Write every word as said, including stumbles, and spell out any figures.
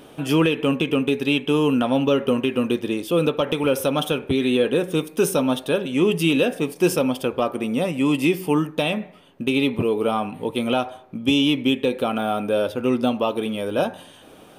July twenty twenty three to November twenty twenty three. So இந்த particular semester period fifth semester யூஜியில் fifth semester பார்க்குறீங்க. UG full time degree program ஓகேங்களா. BE பிடெக்கான அந்த schedule தான் பார்க்குறீங்க. இதில்